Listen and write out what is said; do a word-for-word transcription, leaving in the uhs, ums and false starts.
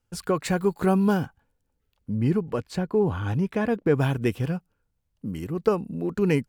यस कक्षाको क्रममा मेरो बच्चाको हानिकारक व्यवहार देखेर मेरो त मुटु नै